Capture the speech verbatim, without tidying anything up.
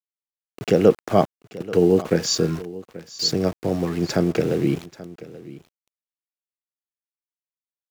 Gallop Park, Dover Crescent, Singapore Maritime Gallery.